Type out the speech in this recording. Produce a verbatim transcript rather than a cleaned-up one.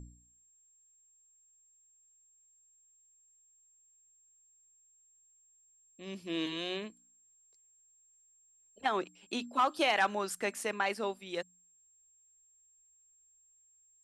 Uhum. Não, e qual que era a música que você mais ouvia?